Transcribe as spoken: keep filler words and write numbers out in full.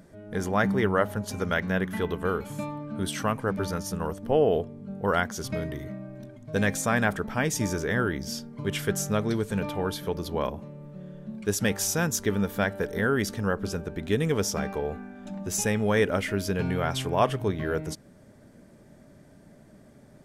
is likely a reference to the magnetic field of Earth, whose trunk represents the North Pole, or Axis Mundi. The next sign after Pisces is Aries, which fits snugly within a Taurus field as well. This makes sense given the fact that Aries can represent the beginning of a cycle, the same way it ushers in a new astrological year at the